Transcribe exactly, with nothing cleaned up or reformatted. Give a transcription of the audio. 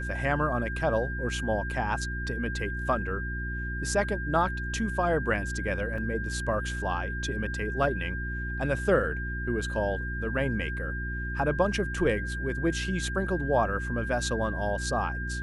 with a hammer on a kettle or small cask to imitate thunder. The second knocked two firebrands together and made the sparks fly to imitate lightning. And the third, who was called the Rainmaker, had a bunch of twigs with which he sprinkled water from a vessel on all sides.